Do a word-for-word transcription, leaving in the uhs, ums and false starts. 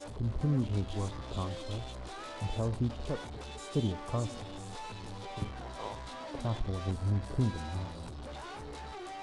continued his work of conquest until he took the city of Carthage, capital of his new kingdom.